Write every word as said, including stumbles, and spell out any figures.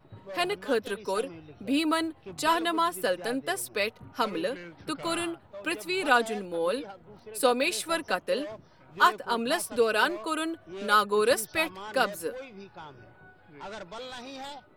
ہینہٕ خٲطرٕ کوٚر بھیمن چاہمانا سلطنتس پٮ۪ٹھ حملہٕ تہٕ کوٚرُن پرتھوی راجُن مول سومیشور قتل، اتھ عملس دوران کوٚرُن ناگورس پٮ۪ٹھ قبضہٕ۔